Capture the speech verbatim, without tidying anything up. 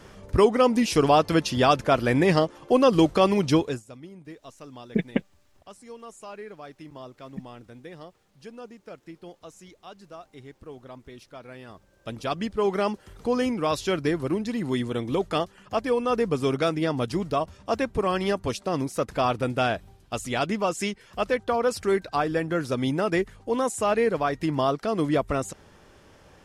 Programme ਦੀ ਸ਼ੁਰੂਆਤ ਵਿੱਚ ਯਾਦ ਕਰ ਲੈਂਦੇ ਹਾਂ ਉਹਨਾਂ ਲੋਕਾਂ ਨੂੰ ਜੋ ਇਸ ਜ਼ਮੀਨ ਦੇ ਅਸਲ ਮਾਲਕ ਨੇ। ਅਸੀਂ ਉਹਨਾਂ ਸਾਰੇ ਰਵਾਇਤੀ ਮਾਲਕਾਂ ਨੂੰ ਮਾਣ ਦਿੰਦੇ ਹਾਂ ਜਿਨ੍ਹਾਂ ਦੀ ਧਰਤੀ ਤੋਂ ਅਸੀਂ ਅੱਜ ਦਾ ਇਹ ਪ੍ਰੋਗਰਾਮ ਪੇਸ਼ ਕਰ ਰਹੇ ਹਾਂ। ਪੰਜਾਬੀ ਪ੍ਰੋਗਰਾਮ ਕੋਲੀਨ ਰਾਸ਼ਟਰ ਦੇ ਵਰੁੰਜਰੀ ਵੂਈਵਰੰਗ ਲੋਕਾਂ ਅਤੇ ਉਹਨਾਂ ਦੇ ਬਜ਼ੁਰਗਾਂ ਦੀਆਂ ਮੌਜੂਦਾ ਅਤੇ ਪੁਰਾਣੀਆਂ ਪੁਸ਼ਤਾਂ ਨੂੰ ਸਤਿਕਾਰ ਦਿੰਦਾ ਹੈ। ਅਸੀਂ ਆਦੀਵਾਸੀ ਅਤੇ ਟੋਰਸ ਸਟ੍ਰੇਟ ਆਈਲੈਂਡਰ ਜ਼ਮੀਨਾਂ ਦੇ ਉਹਨਾਂ ਸਾਰੇ ਰਵਾਇਤੀ ਮਾਲਕਾਂ ਨੂੰ ਵੀ ਆਪਣਾ